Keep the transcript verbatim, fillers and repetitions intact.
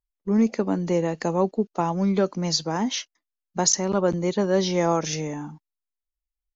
L'única bandera que va ocupar un lloc més baix va ser la bandera de Geòrgia.